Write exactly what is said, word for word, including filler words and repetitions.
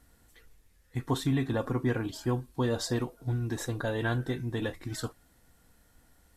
Es posible que la propia religión pueda ser un desencadenante de la esquizofrenia.